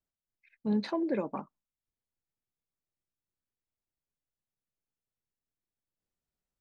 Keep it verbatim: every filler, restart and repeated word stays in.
음, 처음 들어봐.